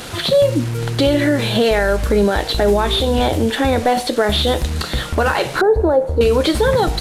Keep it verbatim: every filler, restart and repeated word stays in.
She did her hair pretty much by washing it and trying her best to brush it. What I personally like to do, which is not a